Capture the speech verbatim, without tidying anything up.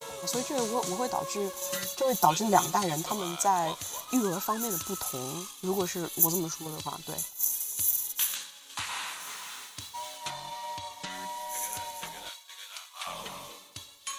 所以这个我我会导致，这会导致两代人他们在育儿方面的不同。如果是我这么说的话，对。